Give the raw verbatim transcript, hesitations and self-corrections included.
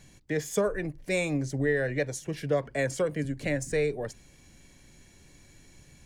there's certain things where you got to switch it up, and certain things you can't say or